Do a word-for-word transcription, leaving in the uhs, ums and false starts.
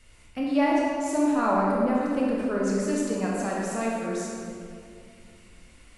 And yet, somehow I could never think of her as existing outside of Cyphers.